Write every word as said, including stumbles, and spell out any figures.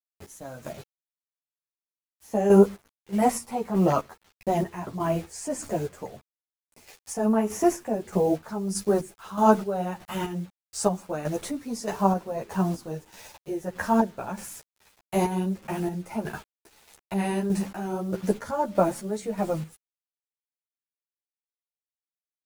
survey. So let's take a look then at my Cisco tool. So my Cisco tool comes with hardware and software. The two pieces of hardware it comes with is a card bus and an antenna. And um, the card bus, unless you have a